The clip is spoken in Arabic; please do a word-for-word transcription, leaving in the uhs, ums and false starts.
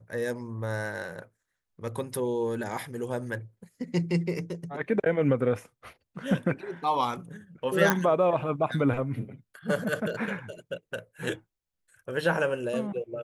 ايام ما ما كنت لا احمل هما. اكيد ايام المدرسه. اكيد طبعا. هو في من احلى؟ بعدها واحنا بنحمل هم. مفيش احلى من الايام دي.